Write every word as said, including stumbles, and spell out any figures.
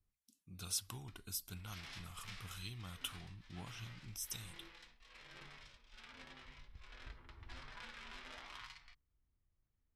Das Boot ist benannt nach Bremerton, Washington State.